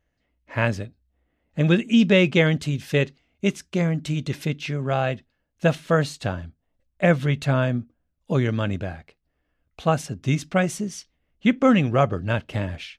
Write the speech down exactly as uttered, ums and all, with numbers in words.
has it. And with eBay Guaranteed Fit, it's guaranteed to fit your ride the first time, every time, or your money back. Plus, at these prices, you're burning rubber, not cash.